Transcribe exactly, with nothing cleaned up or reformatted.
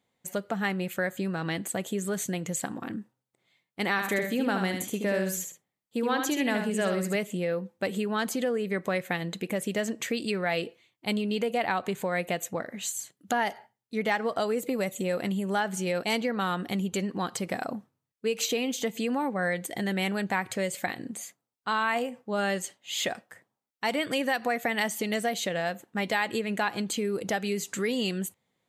look behind me for a few moments like he's listening to someone. And after, after a few, few moments, moments, he goes, he, he wants you to know, know he's always with you, but he wants you to leave your boyfriend because he doesn't treat you right and you need to get out before it gets worse. But your dad will always be with you and he loves you and your mom and he didn't want to go. We exchanged a few more words and the man went back to his friends. I was shook. I didn't leave that boyfriend as soon as I should have. My dad even got into W's dreams